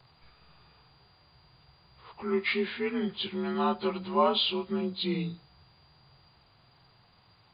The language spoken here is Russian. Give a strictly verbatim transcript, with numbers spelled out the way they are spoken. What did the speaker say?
включи фильм терминатор два судный день